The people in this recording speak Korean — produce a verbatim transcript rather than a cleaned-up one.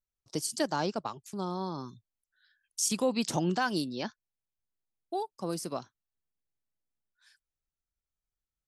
근데 진짜 나이가 많구나. 직업이 정당인이야? 어? 가만 있어봐.